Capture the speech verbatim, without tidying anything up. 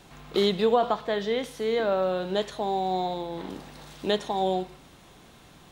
Et bureau à partager, c'est euh, mettre en, mettre en